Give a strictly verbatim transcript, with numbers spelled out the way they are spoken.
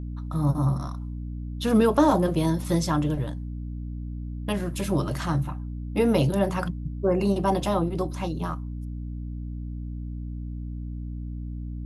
嗯，就是没有办法跟别人分享这个人。但是这是我的看法，因为每个人他可能对另一半的占有欲都不太一样。